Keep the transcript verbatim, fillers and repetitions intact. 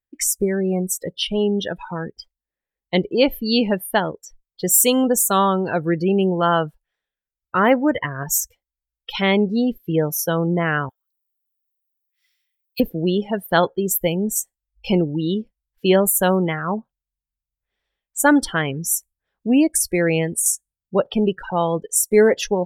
experienced a change of heart, and if ye have felt to sing the song of redeeming love, I would ask, can ye feel so now? If we have felt these things, can we feel so now? Sometimes we experience what can be called spiritual